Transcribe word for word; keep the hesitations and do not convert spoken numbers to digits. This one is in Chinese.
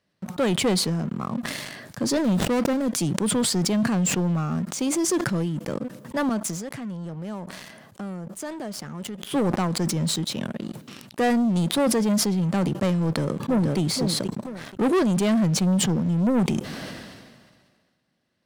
对，确实很忙。可是你说真的挤不出时间看书吗？其实是可以的，那么只是看你有没有呃真的想要去做到这件事情而已，跟你做这件事情到底背后的目的是什么。如果你今天很清楚你目的